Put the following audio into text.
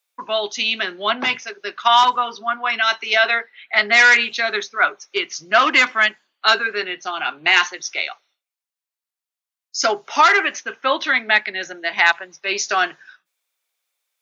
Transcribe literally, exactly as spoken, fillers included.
Super Bowl team, and one makes a, the call goes one way, not the other, and they're at each other's throats. It's no different other than it's on a massive scale. So part of it's the filtering mechanism that happens based on